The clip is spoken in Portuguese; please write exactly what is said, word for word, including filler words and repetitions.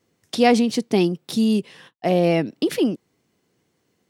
que a gente tem que, é, enfim,